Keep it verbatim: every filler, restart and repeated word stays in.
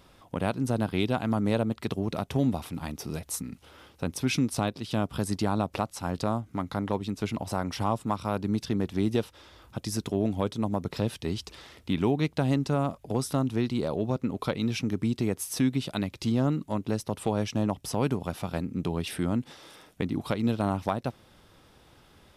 Und er hat in seiner Rede einmal mehr damit gedroht, Atomwaffen einzusetzen. Sein zwischenzeitlicher präsidialer Platzhalter, man kann glaube ich inzwischen auch sagen Scharfmacher, Dmitri Medvedev, hat diese Drohung heute nochmal bekräftigt. Die Logik dahinter, Russland will die eroberten ukrainischen Gebiete jetzt zügig annektieren und lässt dort vorher schnell noch Pseudo-Referenden durchführen. Wenn die Ukraine danach weiter